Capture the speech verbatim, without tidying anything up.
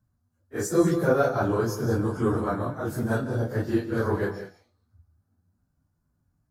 Está ubicada al oeste del núcleo urbano, al final de la calle Le Roget.